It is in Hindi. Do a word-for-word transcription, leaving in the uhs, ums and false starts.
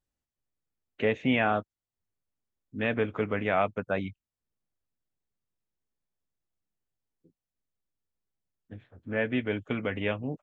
कैसी हैं आप? मैं बिल्कुल बढ़िया, आप बताइए। मैं भी बिल्कुल बढ़िया हूँ।